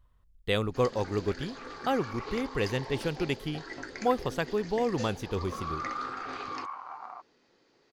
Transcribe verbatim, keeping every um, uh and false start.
তেওঁলোকৰ অগ্ৰগতি আৰু গোটেই প্ৰেজেণ্টেশ্যনটো দেখি মই সঁচাকৈ বৰ ৰোমাঞ্চিত হৈছিলোঁ।